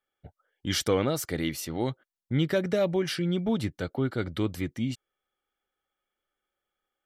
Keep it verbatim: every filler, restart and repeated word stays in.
И что она, скорее всего, никогда больше не будет такой, как до две тысячи